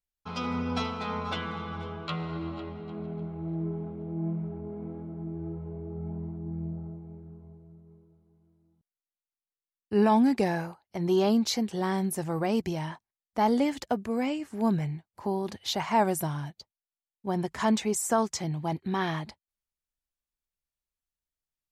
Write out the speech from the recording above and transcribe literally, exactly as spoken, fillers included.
Long ago, in the ancient lands of Arabia, there lived a brave woman called Scheherazade, when the country's sultan went mad.